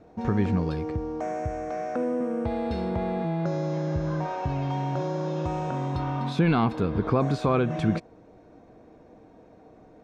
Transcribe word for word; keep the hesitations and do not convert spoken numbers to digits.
Provisional League. Soon after, the club decided to